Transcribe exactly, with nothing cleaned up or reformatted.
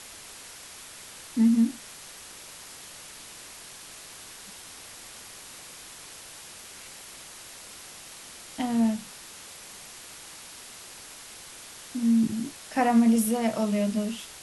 Hı hı. Evet. Hmm, karamelize oluyordur.